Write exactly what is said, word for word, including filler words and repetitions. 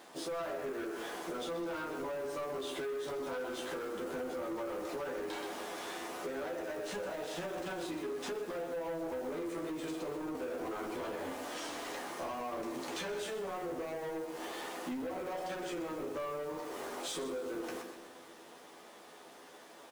side hitter. Now sometimes my thumb is straight, sometimes it's curved, depends on what I'm playing. And I, I, t I have a tendency to tip my ball away from me just a little bit when I'm playing. Um, tension on the bow, you want enough tension on the bow so that the